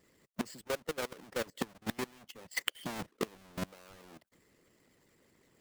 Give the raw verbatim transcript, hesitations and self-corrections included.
This is one thing I want you guys to really just keep in mind.